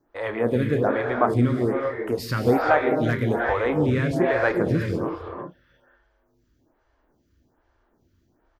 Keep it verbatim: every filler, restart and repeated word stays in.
Evidentemente también me imagino que, que sabéis la que, la que le podéis liar si le dais el susto, ¿no?